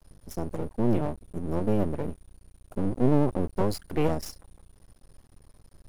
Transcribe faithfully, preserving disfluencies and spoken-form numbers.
pues entre junio y noviembre con una o dos crías